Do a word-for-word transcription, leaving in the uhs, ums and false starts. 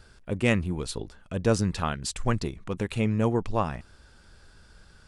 Again he whistled, a dozen times, twenty, but there came no reply.